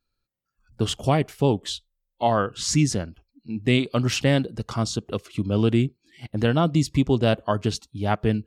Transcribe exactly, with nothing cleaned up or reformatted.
Those quiet folks are seasoned. They understand the concept of humility, and they're not these people that are just yapping